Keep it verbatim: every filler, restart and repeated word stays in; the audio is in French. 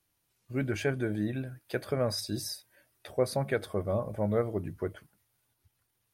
Rue de Chef de Ville, quatre-vingt-six, trois cent quatre-vingts Vendeuvre-du-Poitou